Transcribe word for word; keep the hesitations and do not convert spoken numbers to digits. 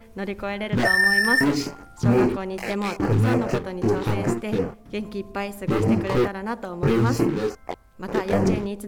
乗り越えれると思います。小学校に行ってもたくさんのことに挑戦して元気いっぱい過ごしてくれたらなと思います。また幼稚園にいつ